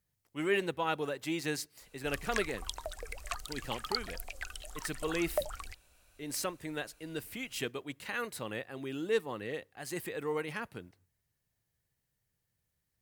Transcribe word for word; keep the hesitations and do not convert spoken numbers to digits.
We read in the Bible that Jesus is going to come again, but we can't prove it. It's a belief in something that's in the future, but we count on it and we live on it as if it had already happened.